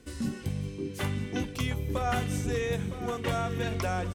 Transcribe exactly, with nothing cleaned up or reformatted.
O que fazer quando a verdade